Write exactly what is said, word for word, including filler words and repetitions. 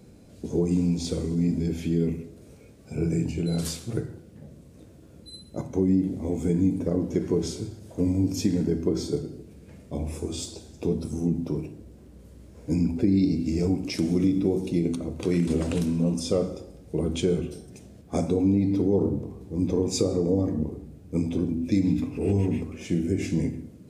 voința-lui de fier legile aspre. Apoi au venit alte păsări, o mulțime de păsări, au fost tot vulturi. Întâi i-au ciugulit ochii, apoi l-au înălțat la cer. A domnit orb într-o țară oarbă, într-un timp orb și veșnic.